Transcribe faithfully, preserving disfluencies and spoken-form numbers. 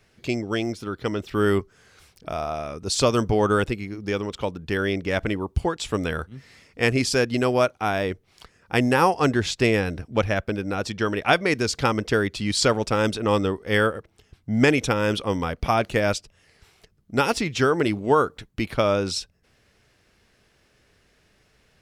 King rings that are coming through uh, the southern border. I think he, the other one's called the Darien Gap, and he reports from there. Mm-hmm. And he said, you know what, I I now understand what happened in Nazi Germany. I've made this commentary to you several times and on the air many times on my podcast. Nazi Germany worked because